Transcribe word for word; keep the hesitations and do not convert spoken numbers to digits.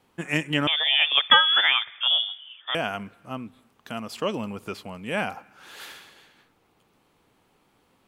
And, you know, yeah, I'm, I'm kind of struggling with this one. Yeah.